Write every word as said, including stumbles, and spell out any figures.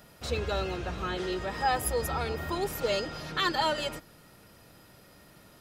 Going on behind me, rehearsals are in full swing, and earlier